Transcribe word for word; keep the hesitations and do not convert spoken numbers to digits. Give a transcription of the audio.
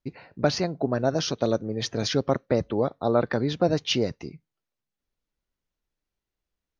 va ser encomanada sota l'administració perpètua a l'arquebisbe de Chieti.